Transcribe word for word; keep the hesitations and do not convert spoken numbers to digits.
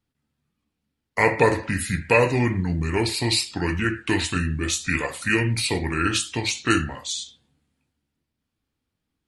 Ha participado en numerosos proyectos de investigación sobre estos temas.